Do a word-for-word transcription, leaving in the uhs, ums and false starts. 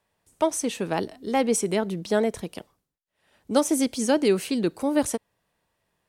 Pensée Cheval, l'abécédaire du bien-être équin. Dans ces épisodes et au fil de conversations